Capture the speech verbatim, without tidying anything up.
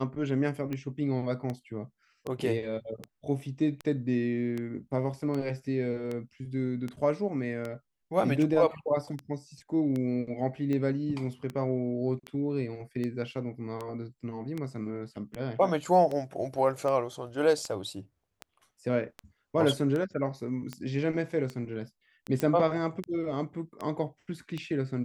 un peu, j'aime bien faire du shopping en vacances, tu vois. Ok. Et euh, profiter peut-être des. Pas forcément y rester euh, plus de, de trois jours, mais euh, Ouais, les mais deux du coup, derniers ap- jours à San Francisco où on remplit les valises, on se prépare au retour et on fait les achats dont on a, dont on a envie, moi, ça me, ça me plairait. ouais, mais tu vois, on, on pourrait le faire à Los Angeles, ça aussi. C'est vrai. Moi, Parce Los Angeles, alors, ça- j'ai jamais fait Los Angeles, mais ça me que, paraît un peu, un peu encore plus cliché, Los Angeles.